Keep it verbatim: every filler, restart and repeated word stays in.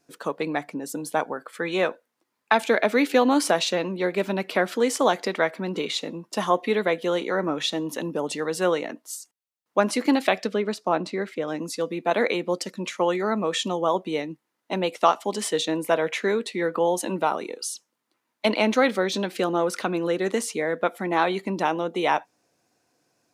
coping mechanisms that work for you. After every FeelMo session, you're given a carefully selected recommendation to help you to regulate your emotions and build your resilience. Once you can effectively respond to your feelings, you'll be better able to control your emotional well-being and make thoughtful decisions that are true to your goals and values. An Android version of FeelMo is coming later this year, but for now you can download the app